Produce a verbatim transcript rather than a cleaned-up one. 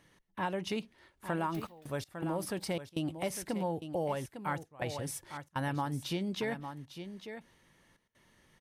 allergy for allergy. long COVID. For I'm long also COVID. taking I'm also Eskimo, taking oil, Eskimo arthritis, oil arthritis, and I'm on ginger. And I'm on ginger.